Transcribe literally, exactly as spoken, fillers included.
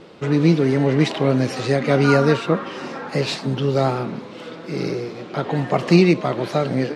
Hemos vivido y hemos visto la necesidad que había de eso, es sin duda eh, para compartir y para gozar en,